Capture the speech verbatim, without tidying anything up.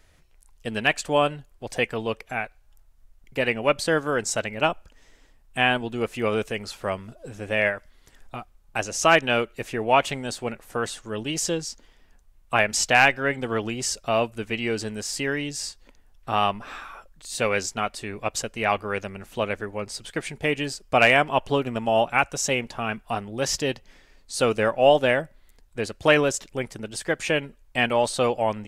In the next one, we'll take a look at getting a web server and setting it up, and we'll do a few other things from there. Uh, as a side note, if you're watching this when it first releases, I am staggering the release of the videos in this series um, so as not to upset the algorithm and flood everyone's subscription pages, but I am uploading them all at the same time unlisted, so they're all there. There's a playlist linked in the description and also on